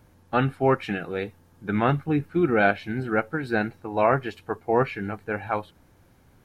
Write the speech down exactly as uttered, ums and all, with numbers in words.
Unfortunately, the monthly food rations represent the largest proportion of their household.